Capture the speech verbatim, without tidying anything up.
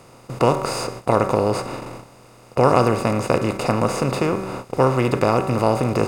books, articles, or other things that you can listen to or read about involving Disney